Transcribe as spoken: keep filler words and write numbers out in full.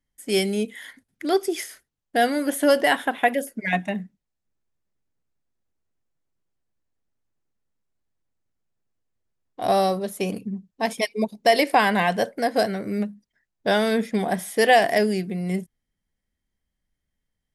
بس يعني لطيف، فاهمة؟ بس هو ده اخر حاجة سمعتها. اه بس يعني عشان مختلفة عن عاداتنا، فانا م- فاهمة مش مؤثرة قوي بالنسبة.